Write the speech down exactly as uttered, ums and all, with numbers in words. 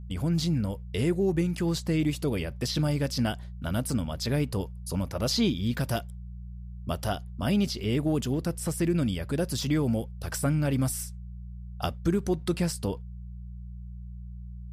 日本人の英語を勉強している人がやってしまいがちなななつの間違いとその正しい言い方。また、毎日英語を上達させるのに役立つ資料もたくさんあります。Apple Podcast